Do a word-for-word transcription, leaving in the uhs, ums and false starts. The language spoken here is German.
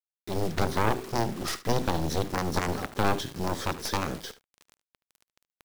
In bewölkten Spiegeln sieht man sein Abbild nur verzerrt.